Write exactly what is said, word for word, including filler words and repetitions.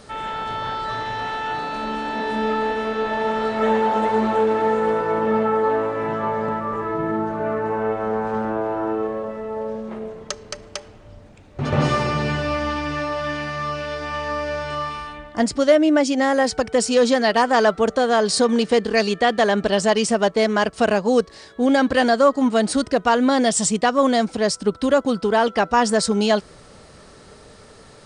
Ens podem imaginar l'expectació generada a la porta del somni fet realitat de l'empresari sabater Marc Ferragut, un emprenedor convençut que Palma necessitava una infraestructura cultural capaç d'assumir el